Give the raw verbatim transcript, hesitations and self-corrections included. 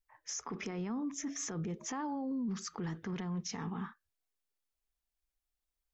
skupiający w sobie całą muskulaturę ciała.